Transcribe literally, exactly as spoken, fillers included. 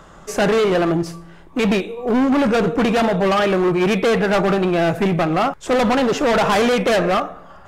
surreal elements. Maybe உங்களுக்கு அது பிடிக்காம போலாம் இல்ல உங்களுக்கு இரிட்டேட்டடா கூட நீங்க ஃபீல் பண்ணலாம். சொல்ல போனா இந்த ஷோவோட ஹைலைட்டே அதுதான்.